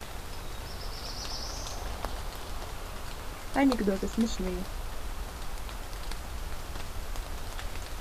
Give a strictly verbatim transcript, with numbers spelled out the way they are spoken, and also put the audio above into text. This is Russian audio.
Анекдоты смешные.